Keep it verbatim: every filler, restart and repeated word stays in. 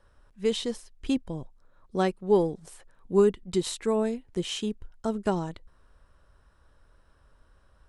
Vicious people, like wolves, would destroy the sheep of God.